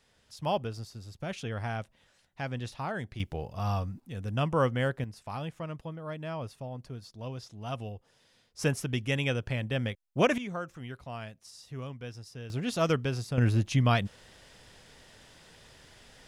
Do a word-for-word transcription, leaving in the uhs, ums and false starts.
small businesses especially are have having just hiring people. Um, you know, the number of Americans filing for unemployment right now has fallen to its lowest level since the beginning of the pandemic. What have you heard from your clients who own businesses or just other business owners that you might